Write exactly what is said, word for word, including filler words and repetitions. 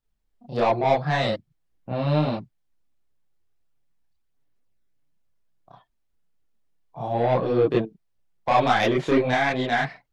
ยอมมอบให้อืมอ๋อเออเป็นความหมายลึกซึ้งนะอันนี้นะ